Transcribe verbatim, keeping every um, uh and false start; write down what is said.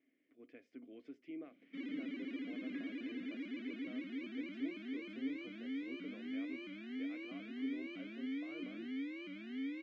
Proteste großes Thema. Die Landwirte fordern weiterhin, dass die geplanten Subventionskürzungen komplett zurückgenommen werden. Der Agrarökonom Alfons Bahlmann